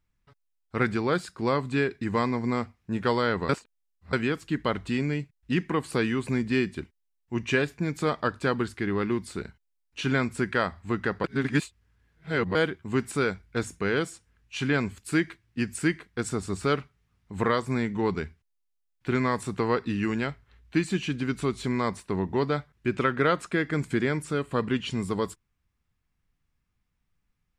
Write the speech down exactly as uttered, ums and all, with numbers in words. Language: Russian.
Родилась Клавдия Ивановна Николаева, советский партийный и профсоюзный деятель, участница Октябрьской революции, член ЦК ВКП, ВЦ СПС, член ВЦИК и ЦИК СССР в разные годы. тринадцатого июня тысяча девятьсот семнадцатого года Петроградская конференция фабрично-заводских